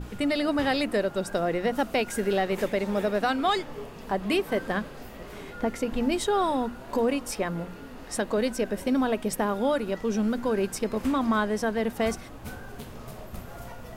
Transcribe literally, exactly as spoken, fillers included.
Γιατί είναι λίγο μεγαλύτερο το story. Δεν θα παίξει δηλαδή το περίφημο των παιδών μόλ. Αντίθετα, θα ξεκινήσω κορίτσια μου. Στα κορίτσια απευθύνομαι, αλλά και στα αγόρια που ζουν με κορίτσια, που έχουν μαμάδες, αδερφές.